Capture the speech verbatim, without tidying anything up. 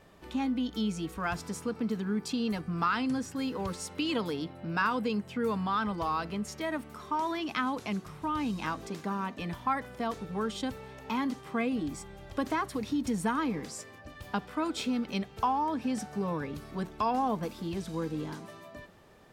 It can be easy for us to slip into the routine of mindlessly or speedily mouthing through a monologue instead of calling out and crying out to God in heartfelt worship and praise. But that's what He desires. Approach Him in all His glory with all that He is worthy of.